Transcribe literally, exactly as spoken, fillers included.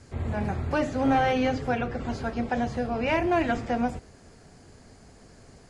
No, no, pues uno de ellos fue lo que pasó aquí en Palacio de Gobierno y los temas